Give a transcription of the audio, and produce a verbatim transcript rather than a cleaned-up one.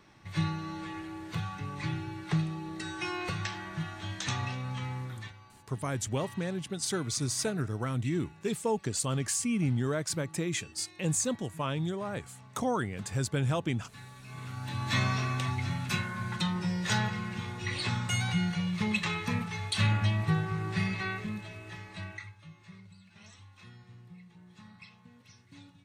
Provides wealth management services centered around you. They focus on exceeding your expectations and simplifying your life. Corient has been helping.